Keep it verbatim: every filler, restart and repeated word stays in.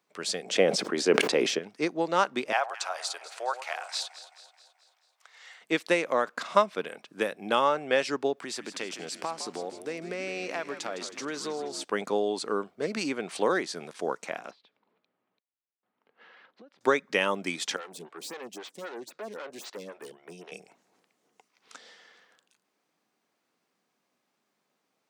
percent chance of precipitation, it will not be advertised in the forecast. If they are confident that non-measurable precipitation is possible, they may advertise drizzles, sprinkles, or maybe even flurries in the forecast. Let's break down these terms in percentages further to better understand their meaning.